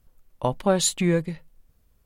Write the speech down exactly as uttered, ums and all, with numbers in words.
oprørsstyrke